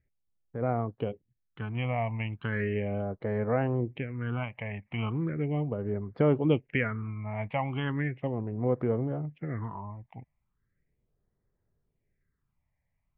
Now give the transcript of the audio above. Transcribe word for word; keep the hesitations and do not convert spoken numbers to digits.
Thế là kiểu kiểu như là mình cày ờ, cày rank kia với lại cày tướng nữa đúng không? Bởi vì chơi cũng được tiền ờ, trong game ấy, xong rồi mình mua tướng nữa, chắc là họ cũng